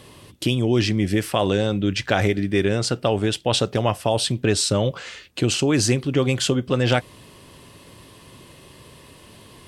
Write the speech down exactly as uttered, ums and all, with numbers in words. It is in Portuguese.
Quem hoje me vê falando de carreira e liderança talvez possa ter uma falsa impressão que eu sou o exemplo de alguém que soube planejar.